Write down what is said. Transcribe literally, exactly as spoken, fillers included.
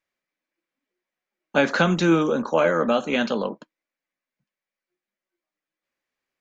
I've come to enquire about the antelope.